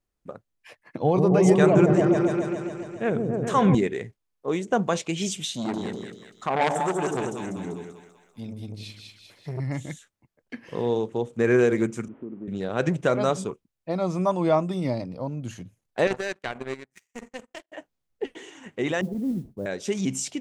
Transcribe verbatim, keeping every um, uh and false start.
Orada da İskenderun'da evet, tam yeri. O yüzden başka hiçbir şey yemiyorum. Kahvaltıda bile tavuk yemiyorum. İlginç. Of of, nerelere götürdü beni ya. Hadi bir tane daha sor. En azından uyandın yani. Onu düşün. Evet evet, kendime getirdim. Eğlenceliymiş bayağı. Şey, yetişkin